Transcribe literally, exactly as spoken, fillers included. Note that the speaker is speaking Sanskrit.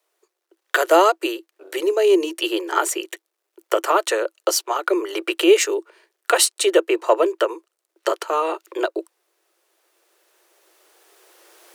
कदापि विनिमयनीतिः नासीत्, तथा च अस्माकं लिपिकेषु कश्चिदपि भवन्तं तथा न उक्तम्।